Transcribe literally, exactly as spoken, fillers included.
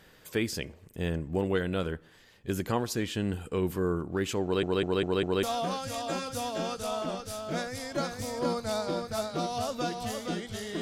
facing in one way or another is the conversation over racial relate relate relate relate relate.